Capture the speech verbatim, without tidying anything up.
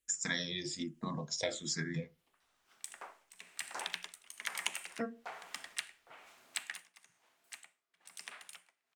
estrés y todo lo que está sucediendo.